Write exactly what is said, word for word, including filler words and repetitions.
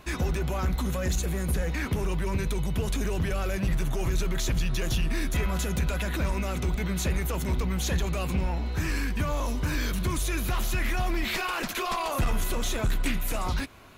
Odjebałem kurwa jeszcze więcej. Porobiony to głupoty robię, ale nigdy w głowie, żeby krzywdzić dzieci. Dwie maczety tak jak Leonardo. Gdybym się nie cofnął, to bym siedział dawno. Yo, w duszy zawsze grał mi hardcore. Cały w sosie jak pizza.